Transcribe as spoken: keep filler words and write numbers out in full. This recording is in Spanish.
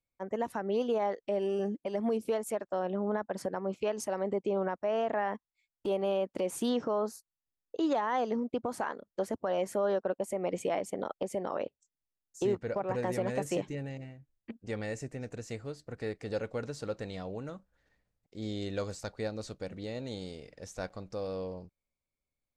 Ante la familia, él, él es muy fiel, ¿cierto? Él es una persona muy fiel, solamente tiene una perra, tiene tres hijos y ya, él es un tipo sano. Entonces, por eso yo creo que se merecía ese, no, ese Nobel y Sí, pero, por las pero canciones que Diomedes sí hacía. tiene, Diomedes sí tiene tres hijos, porque que yo recuerde solo tenía uno y lo está cuidando súper bien y está con todo,